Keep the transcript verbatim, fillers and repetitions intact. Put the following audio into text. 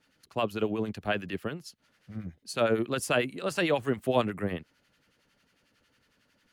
clubs that are willing to pay the difference. Mm. So let's say let's say you offer him four hundred grand.